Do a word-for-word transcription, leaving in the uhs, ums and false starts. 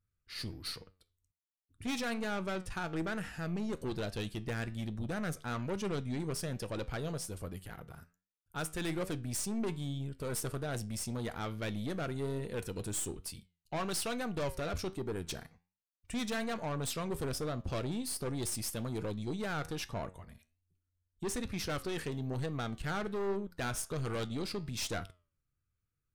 شروع شد. توی جنگ اول تقریبا همه قدرتایی که درگیر بودن از امواج رادیویی واسه انتقال پیام استفاده کردن. از تلگراف بیسیم بگیر تا استفاده از بیسیمای اولیه برای ارتباط صوتی. آرمسترانگ هم داوطلب شد که بره جنگ. توی جنگ هم آرمسترانگ رو فرستادن پاریس تا روی سیستمای رادیویی ارتش کار کنه. یه سری پیشرفت‌های خیلی مهمم کرد و دستگاه رادیوشو بیشتر